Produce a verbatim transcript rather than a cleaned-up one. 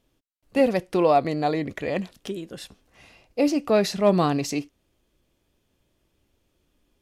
Tervetuloa Minna Lindgren. Kiitos. Esikoisromaanisi